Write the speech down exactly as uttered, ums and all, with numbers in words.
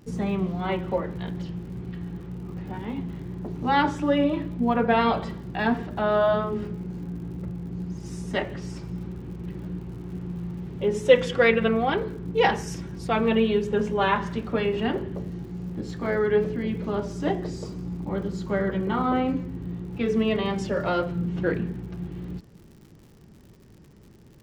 Same y coordinate. Okay. Lastly, what about f of six? Is six greater than one? Yes. So I'm going to use this last equation. The square root of three plus six, or the square root of nine, gives me an answer of three.